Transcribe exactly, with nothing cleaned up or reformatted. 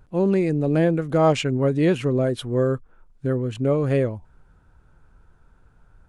Only in the land of Goshen, where the Israelites were, there was no hail.